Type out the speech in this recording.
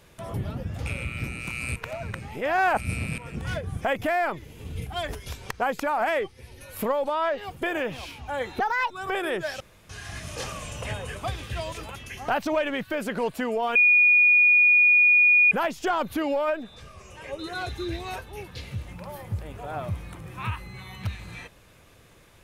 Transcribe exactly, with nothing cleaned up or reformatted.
Yeah. Hey, Cam. Hey. Nice job. Hey, throw by, finish. Hey, finish. That's a way to be physical, two one. Nice job, two one. Oh, yeah, two one. Thanks, wow.